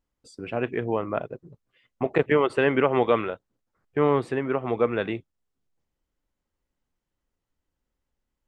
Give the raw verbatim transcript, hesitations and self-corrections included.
بس مش عارف ايه هو المقلب ده. ممكن في ممثلين بيروحوا مجاملة. في ممثلين بيروحوا مجاملة ليه؟